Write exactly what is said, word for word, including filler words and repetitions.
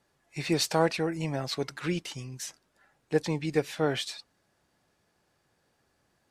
If you start your emails with greetings, let me be the first